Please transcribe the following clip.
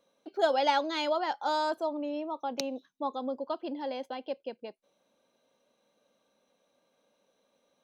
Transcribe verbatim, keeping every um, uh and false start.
เผื่อไว้แล้วไงว่าแบบเออทรงนี้เหมาะกับดีมเหมาะกับมึงกูก็ Pinterest ไว้เก็บๆๆ